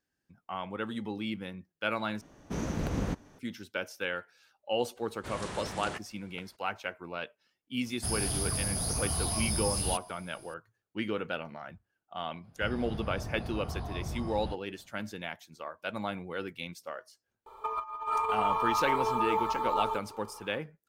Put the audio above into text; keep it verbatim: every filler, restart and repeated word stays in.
um, whatever you believe in. BetOnline is futures bets there. All sports are covered, plus live casino games, blackjack, roulette. Easiest way to do it, and it's the place that we go on Locked On Network. We go to BetOnline. Um, grab your mobile device, head to the website today, see where all the latest trends and actions are. BetOnline, where the game starts. Uh, for your second listen today, go check out Locked On Sports Today